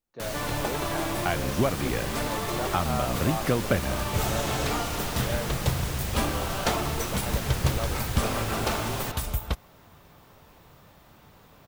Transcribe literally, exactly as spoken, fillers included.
En Guàrdia, amb Enric Calpena.